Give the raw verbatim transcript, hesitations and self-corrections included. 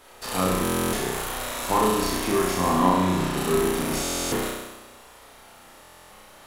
Um, part of the Securitron army was diverted to the